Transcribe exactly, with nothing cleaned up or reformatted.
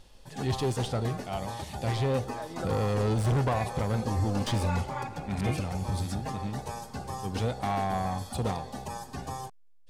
Ještě jsi tady? Ano. Takže e, zhruba v pravém úhlu vůči zemi. Mm-hmm. Finální pozici. Mm-hmm. Dobře, a co dál?